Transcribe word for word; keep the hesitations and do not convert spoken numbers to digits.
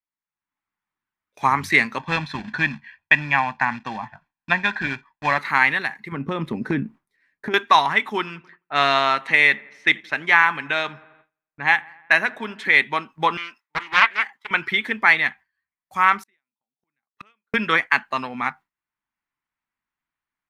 ความเสี่ยงก็เพิ่มสูงขึ้น เป็นเงาตามตัว นั่นก็คือ volatile นั่นแหละที่มันเพิ่มสูงขึ้น คือต่อให้คุณ เอ่อ เทรด สิบ สัญญาเหมือนเดิมนะครับ แต่ถ้าคุณเทรดบน บน บนกราฟเนี้ยที่มันพีกขึ้นไปเนี่ย ความ เสี่ยง เพิ่มขึ้นโดยอัตโนมัติ